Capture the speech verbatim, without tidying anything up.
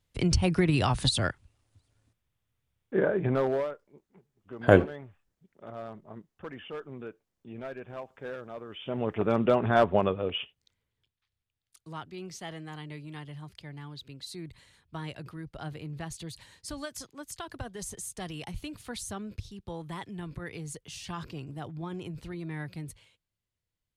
integrity officer. Yeah, you know what? Good morning. Um, I'm pretty certain that United Healthcare and others similar to them don't have one of those. A lot being said in that. I know United Healthcare now is being sued by a group of investors. So let's let's talk about this study. I think for some people that number is shocking, that one in three Americans